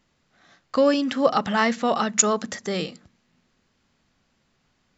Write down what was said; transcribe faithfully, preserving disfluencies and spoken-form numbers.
Going to apply for a job today.